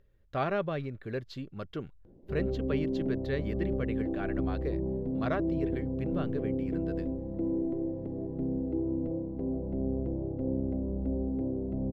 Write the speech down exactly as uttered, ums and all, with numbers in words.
தாராபாயின் கிளர்ச்சி மற்றும் பிரெஞ்சு பயிற்சி பெற்ற எதிரி படைகள் காரணமாக மராத்தியர்கள் பின்வாங்க வேண்டியிருந்தது.